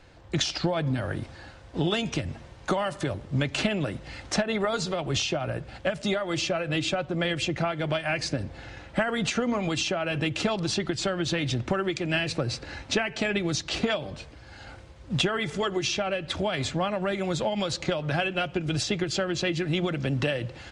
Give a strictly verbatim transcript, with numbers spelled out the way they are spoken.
Extraordinary. Lincoln, Garfield, McKinley, Teddy Roosevelt was shot at. F D R was shot at, and they shot the mayor of Chicago by accident. Harry Truman was shot at. They killed the Secret Service agent, Puerto Rican nationalist. Jack Kennedy was killed. Jerry Ford was shot at twice. Ronald Reagan was almost killed. Had it not been for the Secret Service agent, he would have been dead.